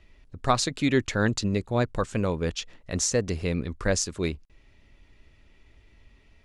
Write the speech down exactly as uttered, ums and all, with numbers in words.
The prosecutor turned to Nikolai Parfenovich and said to him impressively,